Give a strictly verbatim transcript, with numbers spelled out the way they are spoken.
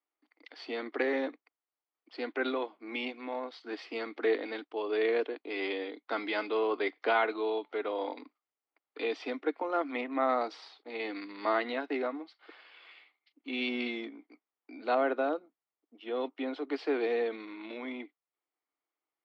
Siempre siempre los mismos de siempre en el poder, eh, cambiando de cargo, pero, eh, siempre con las mismas, eh, mañas, digamos. Y la verdad, yo pienso que se ve muy